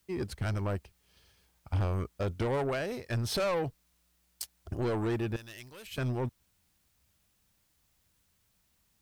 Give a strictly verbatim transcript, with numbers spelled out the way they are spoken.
It's kind of like uh, a doorway. And so we'll read it in English and we'll